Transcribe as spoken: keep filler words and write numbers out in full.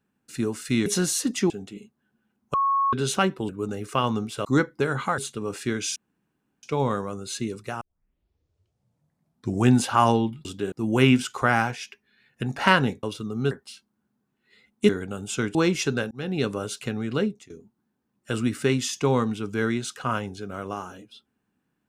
feel fear. It's a situation. The disciples, when they found themselves, gripped their hearts of a fierce storm on the Sea of Galilee. The winds howled, the waves crashed, and panic was in the midst. It's an uncertain situation that many of us can relate to as we face storms of various kinds in our lives.